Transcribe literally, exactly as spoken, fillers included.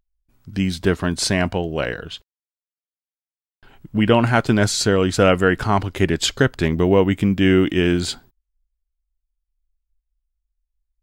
these different sample layers. We don't have to necessarily set up very complicated scripting, but what we can do is